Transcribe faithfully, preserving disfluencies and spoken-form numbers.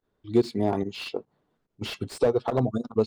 الجسم يعني مش مش بتستهدف حاجة معينة بس.